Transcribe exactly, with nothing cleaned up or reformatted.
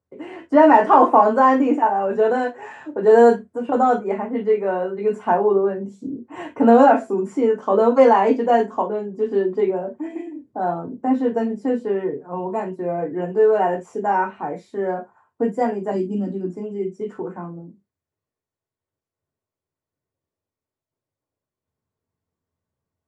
直接买套房子安定下来。我觉得，我觉得说到底还是这个这个财务的问题，可能有点俗气。讨论未来一直在讨论，就是这个，嗯，但是但是确实，我感觉人对未来的期待还是会建立在一定的这个经济基础上的。